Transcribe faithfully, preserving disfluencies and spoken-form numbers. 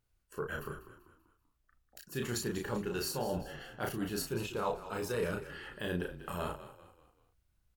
forever. It's interesting to come to this psalm after we just finished out Isaiah, and uh,